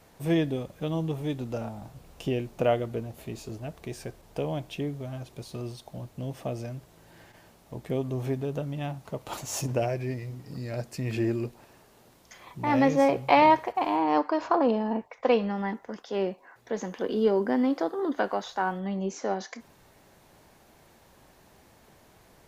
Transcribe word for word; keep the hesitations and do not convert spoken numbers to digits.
Duvido, eu não duvido da, que ele traga benefícios, né? Porque isso é tão antigo, né? As pessoas continuam fazendo. O que eu duvido é da minha capacidade em, em atingi-lo. É, mas Mas, é, é, é o que eu falei, é que treino, né? Porque, por exemplo, yoga nem todo mundo vai gostar no início, eu acho que